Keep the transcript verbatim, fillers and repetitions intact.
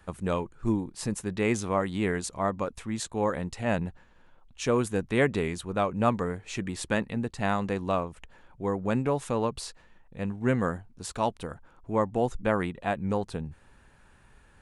of note, who, since the days of our years are but threescore and ten, chose that their days without number should be spent in the town they loved, were Wendell Phillips and Rimmer the sculptor, who are both buried at Milton.